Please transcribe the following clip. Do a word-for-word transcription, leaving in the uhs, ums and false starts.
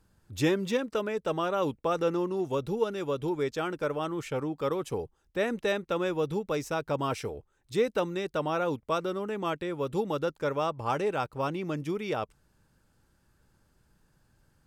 જેમ જેમ તમે તમારા ઉત્પાદનોનું વધુ અને વધુ વેચાણ કરવાનું શરૂ કરો છો, તેમ તેમ તમે વધુ પૈસા કમાશો, જે તમને તમારા ઉત્પાદનોને માટે વધુ મદદ કરવા ભાડે રાખવાની મંજૂરી આપશે.